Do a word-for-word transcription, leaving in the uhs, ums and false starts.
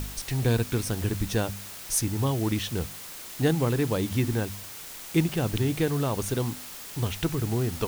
Casting director സംഘടിപ്പിച്ച cinema ഓഡീഷന് ഞാൻ വളരെ വൈകിയതിനാൽ എനിക്ക് അഭിനയിക്കാനുള്ള അവസരം നഷ്ടപ്പെടുമോ എന്തോ.